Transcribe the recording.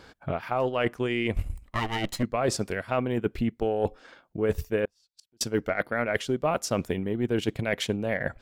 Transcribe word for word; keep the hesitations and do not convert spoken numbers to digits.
Uh, how likely are they to buy something? Or how many of the people with this specific background actually bought something? Maybe there's a connection there.